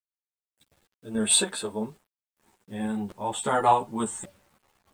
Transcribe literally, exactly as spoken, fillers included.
And there's six of them. And I'll start out with